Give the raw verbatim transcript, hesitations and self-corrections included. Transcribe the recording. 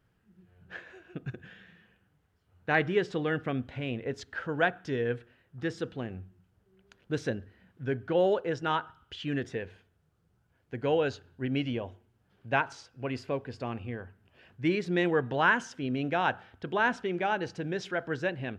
The idea is to learn from pain. It's corrective discipline. Listen, the goal is not punitive. The goal is remedial. That's what he's focused on here. These men were blaspheming God. To blaspheme God is to misrepresent him.